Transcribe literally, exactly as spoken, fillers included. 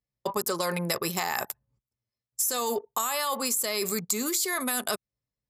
with the learning that we have. So I always say reduce your amount of